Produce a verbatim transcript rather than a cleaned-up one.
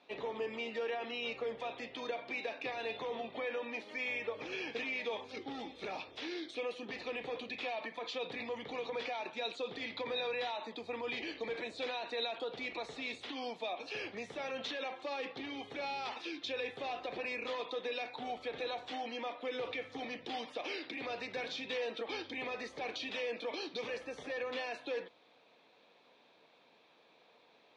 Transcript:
Come migliore amico, infatti tu rappi da cane, comunque non mi fido. Rido, ufra, sono sul beat con i fottuti capi, faccio la dream, muovi il culo come carti, alzo il deal come laureati, tu fermo lì come pensionati e la tua tipa si stufa. Mi sa non ce la fai più, fra, ce l'hai fatta per il rotto della cuffia, te la fumi ma quello che fumi puzza. Prima di darci dentro, prima di starci dentro, dovresti essere onesto e